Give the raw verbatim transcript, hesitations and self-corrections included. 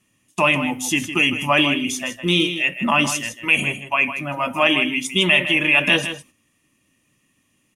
toimuksid kõik valimised nii, et naised mehed paiknevad valimisnimekirjades.